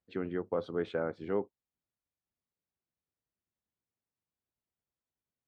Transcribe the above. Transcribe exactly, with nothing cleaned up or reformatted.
onde eu posso baixar esse jogo?